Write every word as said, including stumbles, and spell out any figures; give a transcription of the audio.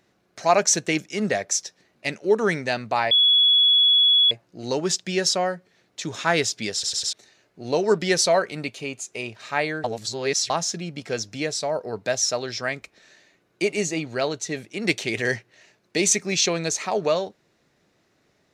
products that they've indexed and ordering them by lowest B S R to highest B S R. Lower B S R indicates a higher velocity because B S R, or best sellers rank, it is a relative indicator, basically showing us how well